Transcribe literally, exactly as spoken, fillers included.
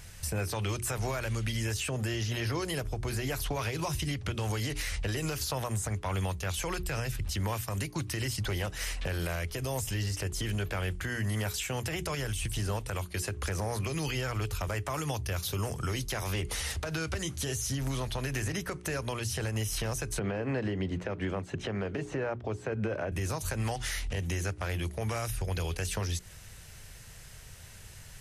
Sénateur de Haute-Savoie à la mobilisation des Gilets jaunes, il a proposé hier soir à Édouard Philippe d'envoyer les neuf cent vingt-cinq parlementaires sur le terrain, effectivement, afin d'écouter les citoyens. La cadence législative ne permet plus une immersion territoriale suffisante, alors que cette présence doit nourrir le travail parlementaire, selon Loïc Hervé. Pas de panique si vous entendez des hélicoptères dans le ciel annécien cette semaine. Les militaires du vingt-septième B C A procèdent à des entraînements et des appareils de combat feront des rotations juste